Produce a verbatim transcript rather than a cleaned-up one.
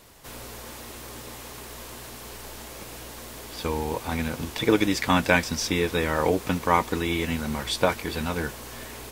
So I'm going to take a look at these contacts and see if they are open properly. Any of them are stuck. Here's another